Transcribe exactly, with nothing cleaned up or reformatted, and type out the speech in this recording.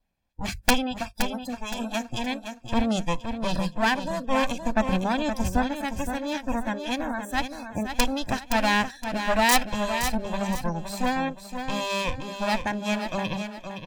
Las técnicas que muchos de ellos ya tienen permiten el resguardo de este patrimonio que son las artesanías, pero también avanzar en técnicas para mejorar eh, sus niveles de producción, eh, mejorar también eh,